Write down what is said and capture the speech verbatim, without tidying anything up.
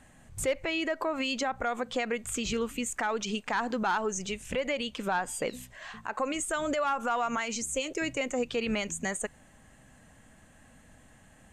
C P I da Covid aprova quebra de sigilo fiscal de Ricardo Barros e de Frederic Vasev. A comissão deu aval a mais de cento e oitenta requerimentos nessa